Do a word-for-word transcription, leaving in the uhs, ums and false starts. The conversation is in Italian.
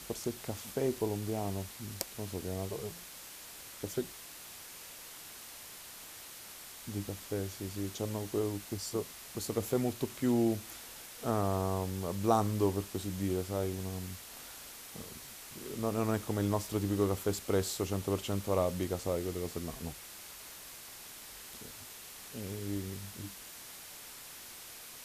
Forse il caffè colombiano, mm, non so che è una cosa. Caffè di caffè, sì, sì, c'hanno que- questo, questo caffè molto più ehm, blando, per così dire, sai, una- non, non è come il nostro tipico caffè espresso cento per cento arabica, sai, quelle cose là, no. Sì. E-